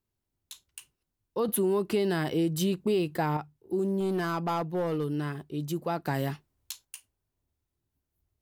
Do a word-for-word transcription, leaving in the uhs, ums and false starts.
Otu nwoke na-eji kpee ka onye na-agba bọọlụ na-ejikwa aka ya.